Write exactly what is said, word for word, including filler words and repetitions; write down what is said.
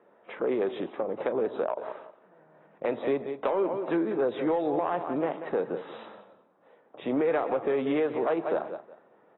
Tria, she's trying to kill herself. And said, don't do this, your life matters. She met up with her years later.